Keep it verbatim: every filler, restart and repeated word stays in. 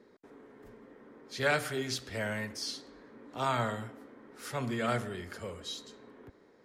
Jeffrey's parents are from the Ivory Coast.